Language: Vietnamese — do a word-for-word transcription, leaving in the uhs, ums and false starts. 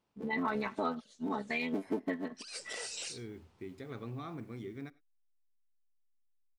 Là hồi nhập thôi, hồi sen. Ừ, thì chắc là văn hóa mình vẫn giữ cái nó.